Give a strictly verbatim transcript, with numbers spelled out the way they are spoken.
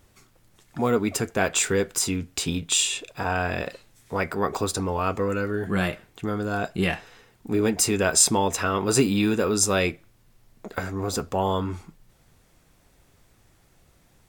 what we took that trip to teach at, like, close to Moab or whatever. Right. Do you remember that? Yeah. We went to that small town. Was it you that was like, was it Balm?